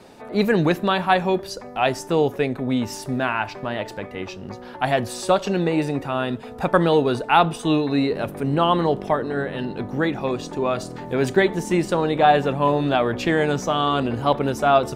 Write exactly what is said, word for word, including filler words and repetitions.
Even with my high hopes, I still think we smashed my expectations. I had such an amazing time. Peppermill was absolutely a phenomenal partner and a great host to us. It was great to see so many guys at home that were cheering us on and helping us out.